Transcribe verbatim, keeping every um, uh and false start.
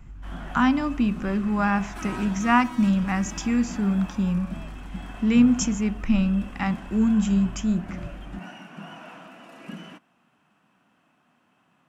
I know people who have the exact name as Teo Soon Kim, Lim Chiziping, and Oon Ji Teik.